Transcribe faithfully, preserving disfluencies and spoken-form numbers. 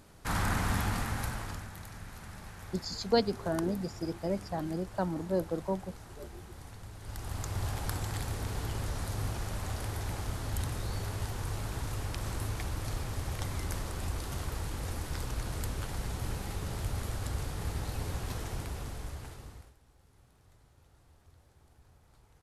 Iki kigo gikorana n'igisirikare cya Amerika mu rwego rwo